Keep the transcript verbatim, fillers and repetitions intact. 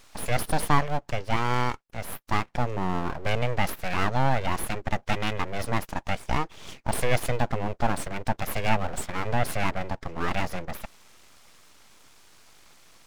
si esto es algo que ya está como bien investigado, ya siempre tienen la misma estrategia, o sigue siendo como un conocimiento que sigue evolucionando y sigue habiendo como áreas de investigación.